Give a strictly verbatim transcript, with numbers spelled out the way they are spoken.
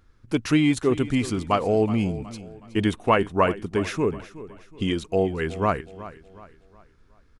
The trees go to pieces by all means. It is quite right that they should. He is always right.